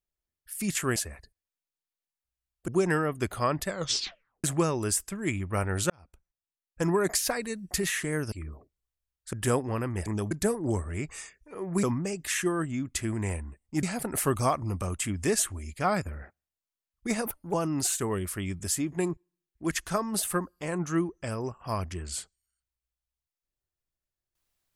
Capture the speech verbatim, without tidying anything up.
featuring set. The winner of the contest, as well as three runners-up, and we're excited to share with you. So don't want to miss them. But don't worry, we'll make sure you tune in. We haven't forgotten about you this week either. We have one story for you this evening, which comes from Andrew L. Hodges.